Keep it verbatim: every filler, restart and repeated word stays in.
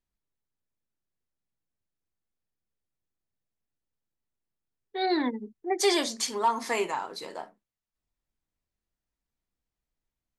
嗯，那这就是挺浪费的，我觉得。